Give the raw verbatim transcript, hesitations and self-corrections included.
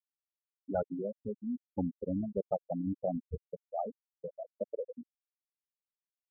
La diòcesi comprèn el departament francès de Valls, de l'Alta Provença.